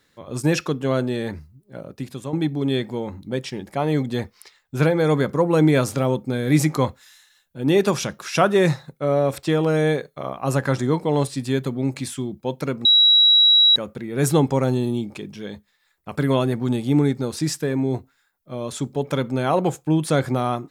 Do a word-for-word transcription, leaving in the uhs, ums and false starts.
zneškodňovanie týchto zombie buniek vo väčšine tkaní, kde zrejme robia problémy a zdravotné riziko. Nie je to však všade v tele a za každých okolností tieto bunky sú potrebné pri reznom poranení, keďže na privolanie buniek imunitného systému sú potrebné, alebo v plúcach na